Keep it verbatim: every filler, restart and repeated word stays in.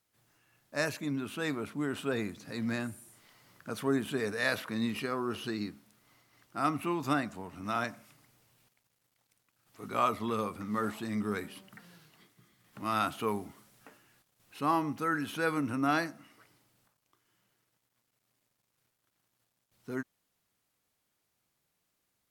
Ask him to save us. We're saved. Amen. That's what he said. Ask and you shall receive. I'm so thankful tonight for God's love and mercy and grace. My soul. Psalm thirty-seven tonight.